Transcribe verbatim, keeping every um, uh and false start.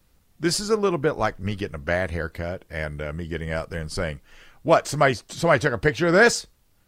This is a little bit like me getting a bad haircut and uh, me getting out there and saying, what, somebody somebody took a picture of this?